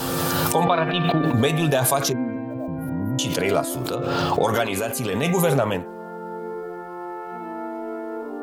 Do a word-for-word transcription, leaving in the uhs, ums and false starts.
Comparativ cu mediul de afaceri și trei la sută, organizațiile neguvernamentale